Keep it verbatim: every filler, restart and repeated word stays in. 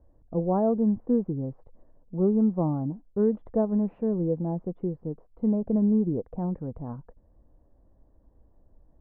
A wild enthusiast, William Vaughan, urged Governor Shirley of Massachusetts to make an immediate counterattack.